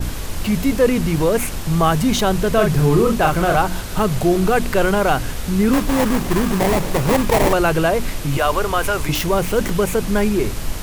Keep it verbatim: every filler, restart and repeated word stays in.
कितीतरी दिवस माझी शांतता ढवळून टाकणारा हा गोंगाट करणारा निरुपयोगी ट्रिप मला सहन करावा लागलाय यावर माझा विश्वासच बसत नाहीये.